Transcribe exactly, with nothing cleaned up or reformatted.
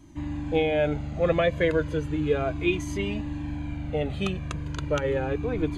And one of my favorites is the uh, A C and Heat by, uh, I believe it's